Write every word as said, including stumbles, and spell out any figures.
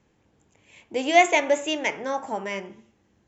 the U S embassy made no comment